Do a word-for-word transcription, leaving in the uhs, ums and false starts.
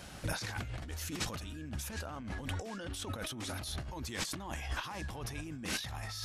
Das kann mit viel Protein, fettarm und ohne Zuckerzusatz. Und jetzt neu, High Protein Milchreis.